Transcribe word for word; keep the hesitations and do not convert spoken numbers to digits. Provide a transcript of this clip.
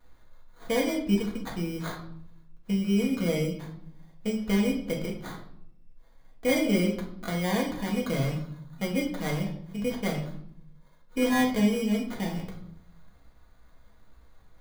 Seven beautiful trees, Indian day, and Spanish thickets. There lived a long time ago, on this planet, it is said, who had only one child.